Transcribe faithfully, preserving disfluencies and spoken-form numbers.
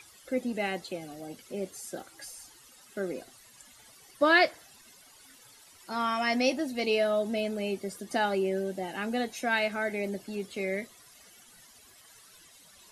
pretty bad channel. Like, it sucks. For real. But, um, I made this video mainly just to tell you that I'm gonna try harder in the future